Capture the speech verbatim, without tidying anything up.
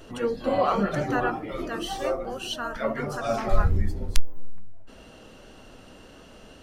Жолдоо алты тарапташы Ош шаарында катталган.